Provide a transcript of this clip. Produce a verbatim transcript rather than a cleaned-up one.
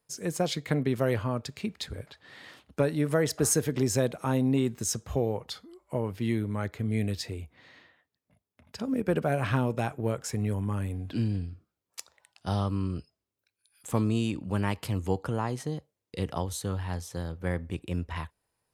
it's, it's actually can be very hard to keep to it. But you very specifically said, I need the support of you, my community. Tell me a bit about how that works in your mind. Mm. Um, for me, when I can vocalize it, it also has a very big impact.